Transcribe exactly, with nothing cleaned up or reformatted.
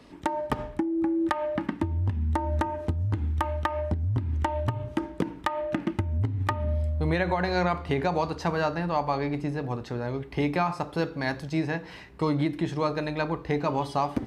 तो मेरे अकॉर्डिंग अगर आप ठेका बहुत अच्छा बजाते हैं तो आप आगे की चीज़ें बहुत अच्छे बजाएंगे, क्योंकि ठेका सबसे महत्व चीज़ है। कोई गीत की शुरुआत करने के लिए आपको ठेका बहुत साफ